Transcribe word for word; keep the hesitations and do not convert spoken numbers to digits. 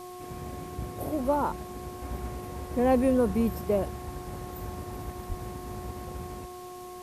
ここがセラビューのビーチで